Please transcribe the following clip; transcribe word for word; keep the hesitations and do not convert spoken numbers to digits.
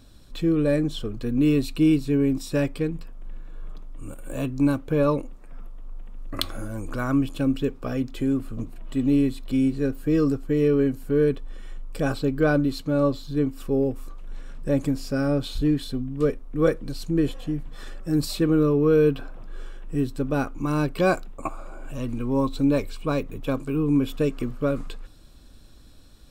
two lengths of the nearest geezer in second, heading uphill, and Glamis jumps it by two from the nearest geezer. Field of Fear in third, Casa Grande Smells is in fourth, then Cansara, Zeus of Wit Witness Mischief and Similar Word is the back marker, heading towards the next flight. The jumping over mistake in front.